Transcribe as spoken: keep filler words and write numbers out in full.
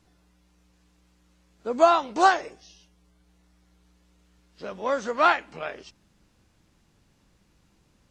the wrong place. So where's the right place?